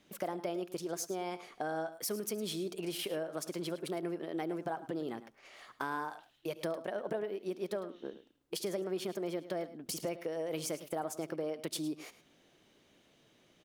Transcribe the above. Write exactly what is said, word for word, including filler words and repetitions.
v karanténě, kteří vlastně uh, jsou nuceni žít, i když uh, vlastně ten život už najednou, najednou vypadá úplně jinak. A je to opravdu, opravdu je, je to ještě zajímavější na tom je, že to je příspěvek režisérky, která vlastně jakoby točí